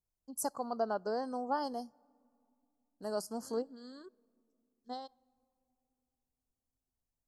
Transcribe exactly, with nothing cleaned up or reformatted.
A gente se acomoda na dor, não vai, né? O negócio não flui. Uhum. Né?